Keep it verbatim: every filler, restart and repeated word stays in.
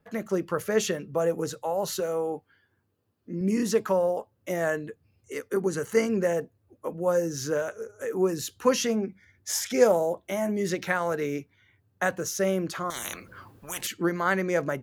technically proficient, but it was also musical, and it, it was a thing that was uh, it was pushing skill and musicality at the same time, which reminded me of my